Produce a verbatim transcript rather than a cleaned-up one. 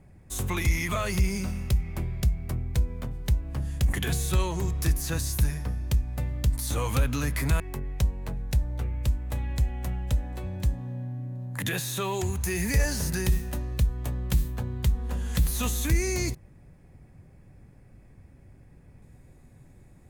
splývají. Kde jsou ty cesty, co vedly k nám? Kde jsou ty hvězdy, co svítí?